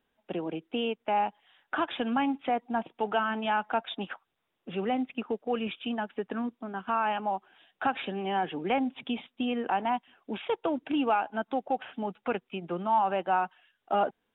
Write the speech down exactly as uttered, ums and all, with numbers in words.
prioritete, kakšen mindset nas poganja, kakšnih življenjskih okoliščinah se trenutno nahajamo, kakšen je naš življenjski stil, a ne? Vse to vpliva na to, koliko smo odprti do novega,